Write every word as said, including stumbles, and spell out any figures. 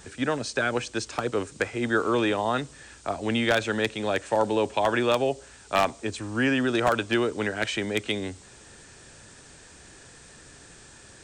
If you don't establish this type of behavior early on, uh, when you guys are making like far below poverty level, um, it's really, really hard to do it when you're actually making